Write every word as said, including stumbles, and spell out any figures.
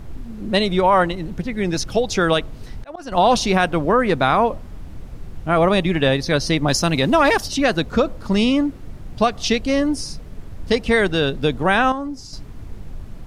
many of you are, and particularly in this culture, like, that wasn't all she had to worry about. All right, what am I going to do today? I just got to save my son again. No, I have to, she had to cook, clean, pluck chickens, take care of the, the grounds,